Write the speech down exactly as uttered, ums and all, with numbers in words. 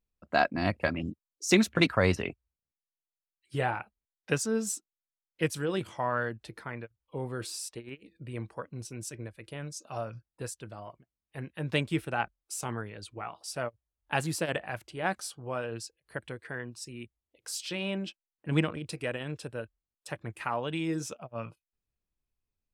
with that, Nick? I mean, seems pretty crazy. Yeah, this is, it's really hard to kind of overstate the importance and significance of this development. And, and thank you for that summary as well. So as you said, F T X was a cryptocurrency exchange, and we don't need to get into the technicalities of